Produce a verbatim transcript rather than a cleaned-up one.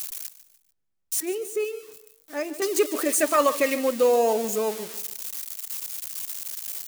Sim, sim. Eu entendi porque você falou que ele mudou o jogo.